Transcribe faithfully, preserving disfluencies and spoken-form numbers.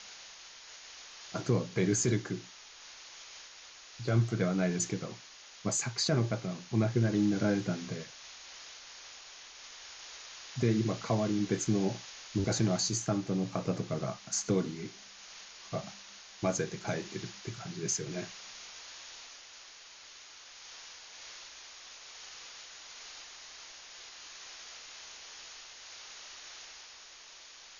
あとはベルセルク。ジャンプではないですけど、まあ、作者の方お亡くなりになられたんで、で、今代わりに別の昔のアシスタントの方とかがストーリーが混ぜて書いてるって感じですよね。